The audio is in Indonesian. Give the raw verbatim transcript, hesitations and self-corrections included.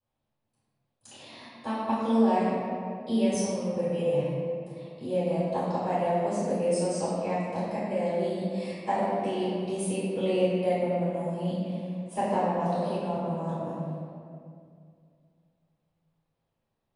Tampak luar, ia sungguh berbeda. Ia datang kepadaku sebagai sosok yang terkendali, tertib, disiplin, dan memenuhi serta mematuhi norma-norma.